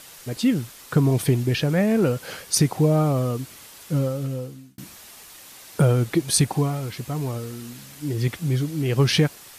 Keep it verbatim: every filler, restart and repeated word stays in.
Mathilde, comment on fait une béchamel, c'est quoi, euh, euh, euh, c'est quoi, je sais pas moi, mes, mes, mes recherches